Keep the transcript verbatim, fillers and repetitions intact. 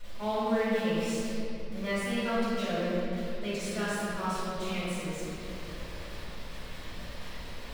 All were in haste, and as they helped each other, they discussed the possible chances.